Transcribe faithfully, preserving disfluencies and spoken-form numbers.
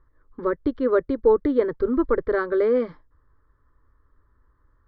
வட்டிக்கு வட்டி போட்டு என்ன துன்பப்படுத்துறாங்களே.